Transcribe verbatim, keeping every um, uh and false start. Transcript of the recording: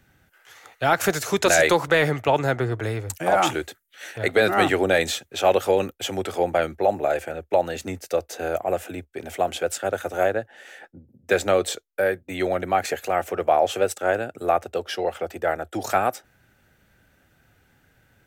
Ja, ik vind het goed dat nee. ze toch bij hun plan hebben gebleven. Ja. Absoluut. Ja. Ik ben het ja. met Jeroen eens. Ze, hadden gewoon, ze moeten gewoon bij hun plan blijven. En het plan is niet dat uh, Alaphilippe in de Vlaamse wedstrijden gaat rijden. Desnoods, uh, die jongen die maakt zich klaar voor de Waalse wedstrijden. Laat het ook zorgen dat hij daar naartoe gaat.